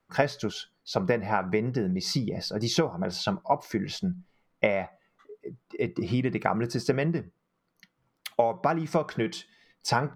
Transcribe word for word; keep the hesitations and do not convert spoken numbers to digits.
Kristus som den her ventede Messias, og de så ham altså som opfyldelsen af hele det gamle testamente. Og bare lige for at knytte tanken